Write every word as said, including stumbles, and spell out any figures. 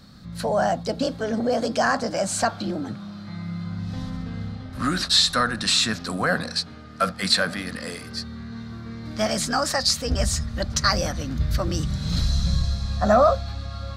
for the people who were regarded as subhuman. Ruth started to shift awareness of H I V and AIDS. There is no such thing as retiring for me. Hello?